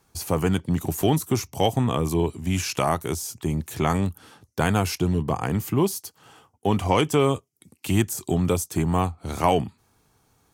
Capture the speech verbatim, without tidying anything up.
verwendeten Mikrofons gesprochen, also wie stark es den Klang deiner Stimme beeinflusst. Und heute geht es um das Thema Raum.